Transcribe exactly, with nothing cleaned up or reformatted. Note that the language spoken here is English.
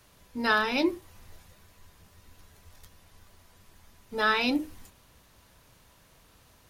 nine, nine,